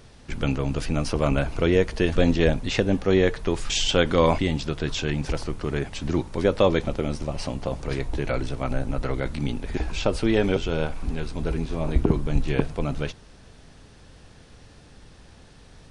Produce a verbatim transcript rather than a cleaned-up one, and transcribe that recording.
Będą dofinansowane projekty. Będzie siedem projektów, z czego pięć dotyczy infrastruktury czy dróg powiatowych, natomiast dwa są to projekty realizowane na drogach gminnych. Szacujemy, że zmodernizowanych dróg będzie ponad dwadzieścia.